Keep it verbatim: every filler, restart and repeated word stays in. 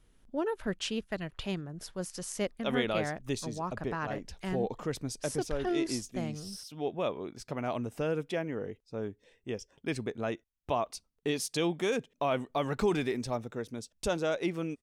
One of her chief entertainments was to sit in I her garret this or is walk a bit about late it. For a Christmas episode. It is things... the well, it's coming out on the third of January. So yes, a little bit late, but it's still good. I I recorded it in time for Christmas. Turns out even